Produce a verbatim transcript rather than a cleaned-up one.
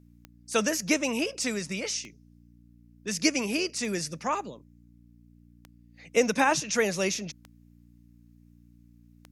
So this giving heed to is the issue. This giving heed to is the problem. In the Passion Translation,